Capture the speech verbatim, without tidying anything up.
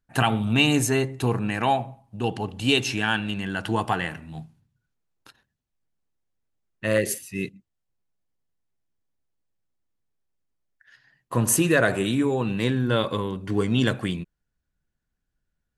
Tra un mese tornerò dopo dieci anni nella tua Palermo. Eh sì. Considera che io nel eh, duemilaquindici